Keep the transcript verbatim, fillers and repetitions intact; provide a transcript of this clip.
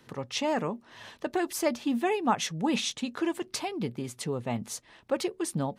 Brocero, the Pope said he very much wished he could have attended these two events, but it was not